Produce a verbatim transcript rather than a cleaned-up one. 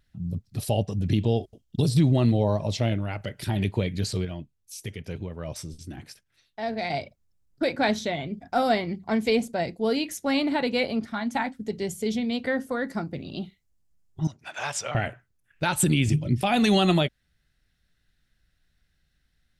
the, the fault of the people. Let's do one more. I'll try and wrap it kind of quick just so we don't stick it to whoever else is next. Okay. Quick question. Owen on Facebook, will you explain how to get in contact with the decision maker for a company? Oh, that's all right. That's an easy one. Finally one I'm like,